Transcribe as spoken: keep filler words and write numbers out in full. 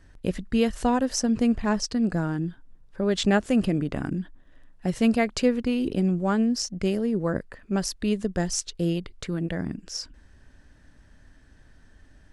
If it be a thought of something past and gone, for which nothing can be done, I think activity in one's daily work must be the best aid to endurance.